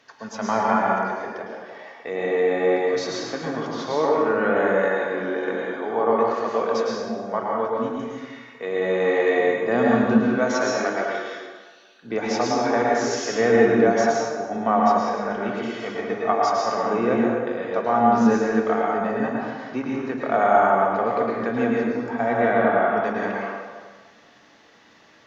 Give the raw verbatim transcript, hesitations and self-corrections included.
ونسمعها جدا. قصة الفيلم باختصار هو رائد فضاء اسمه مارك واتني، ده من ضمن البعثة المريخ. بيحصل له حادث خلال البعثة وهم على سطح المريخ، بتبقى عاصفة رملية طبعا مش زي اللي بتبقى عندنا هنا، دي دي بتبقى الكواكب التانية بتكون حاجة مدمرة.